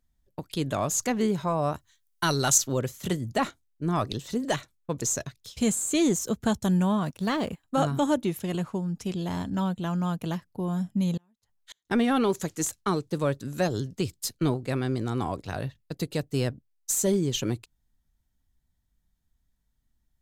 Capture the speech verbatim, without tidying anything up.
Och idag ska vi ha allas vår Frida, Nagelfrida, på besök. Precis, och prata naglar. Va, ja. Vad har du för relation till äh, naglar och nagellack och nylart? Ja, men jag har nog faktiskt alltid varit väldigt noga med mina naglar. Jag tycker att det säger så mycket.